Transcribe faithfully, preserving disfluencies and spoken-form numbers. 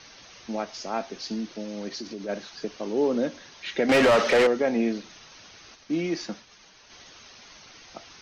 com WhatsApp, assim, com esses lugares que você falou, né? Acho que é melhor, porque aí eu organizo. Isso.